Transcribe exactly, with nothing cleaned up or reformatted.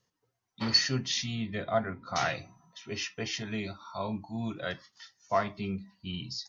You should see the other Kai, especially how good at fighting he is.